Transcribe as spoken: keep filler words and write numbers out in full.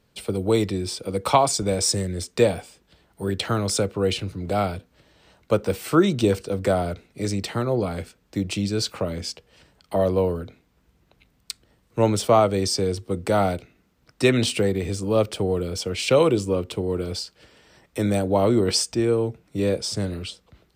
For the wages or the cost of that sin is death or eternal separation from God. But the free gift of God is eternal life through Jesus Christ, our Lord. Romans five eight says, but God demonstrated his love toward us, or showed his love toward us, in that while we were still yet sinners,